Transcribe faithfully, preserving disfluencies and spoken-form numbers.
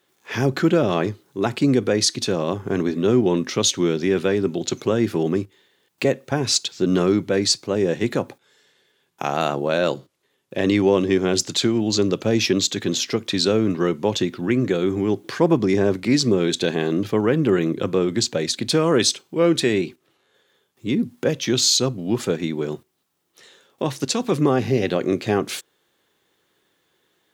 How could I, lacking a bass guitar and with no one trustworthy available to play for me, get past the no bass player hiccup? Ah, well, anyone who has the tools and the patience to construct his own robotic Ringo will probably have gizmos to hand for rendering a bogus bass guitarist, won't he? You bet your subwoofer he will. Off the top of my head I can count